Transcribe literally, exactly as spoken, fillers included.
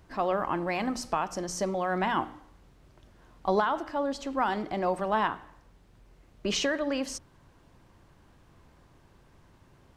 color on random spots in a similar amount. Allow the colors to run and overlap. Be sure to leave